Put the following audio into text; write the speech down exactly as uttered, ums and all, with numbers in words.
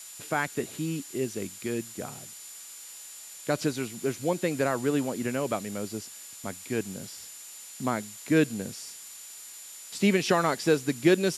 the fact that he is a good God. God says, there's, there's one thing that I really want you to know about me, Moses. My goodness. My goodness. Stephen Charnock says, the goodness